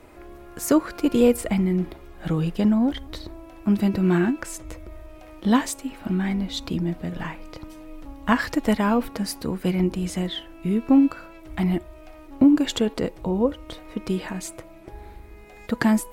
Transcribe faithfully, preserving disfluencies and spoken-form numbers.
Such dir jetzt einen ruhigen Ort und wenn du magst, lass dich von meiner Stimme begleiten. Achte darauf, dass du während dieser Übung einen ungestörten Ort für dich hast. Du kannst